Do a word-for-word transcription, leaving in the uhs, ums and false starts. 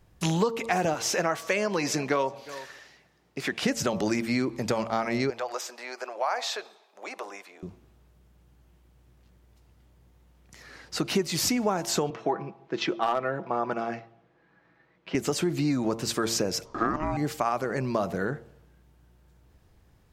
look at us and our families and go, if your kids don't believe you and don't honor you and don't listen to you, then why should we believe you? So kids, you see why it's so important that you honor mom and I? Kids, let's review what this verse says. Honor your father and mother